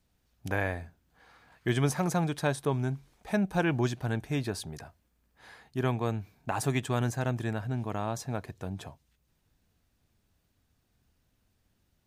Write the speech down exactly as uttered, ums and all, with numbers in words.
네, 요즘은 상상조차 할 수도 없는 펜팔을 모집하는 페이지였습니다. 이런 건 나서기 좋아하는 사람들이나 하는 거라 생각했던 저.